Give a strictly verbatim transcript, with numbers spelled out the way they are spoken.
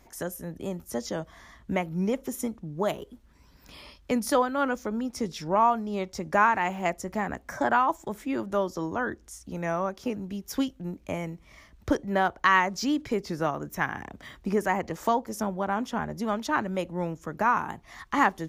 us in, in such a magnificent way. And so in order for me to draw near to God, I had to kind of cut off a few of those alerts. You know, I couldn't be tweeting and putting up I G pictures all the time because I had to focus on what I'm trying to do. I'm trying to make room for God. I have to